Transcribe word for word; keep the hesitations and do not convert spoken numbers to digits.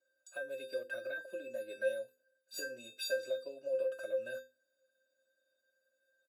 आमेरिकायाव थाग्रा खुलि नागिरनायाव जोंनि फिसाज्लाखौ मदद खालामनो